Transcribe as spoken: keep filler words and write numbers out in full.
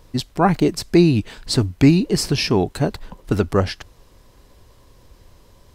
is brackets B. So B is the shortcut for the brush tool.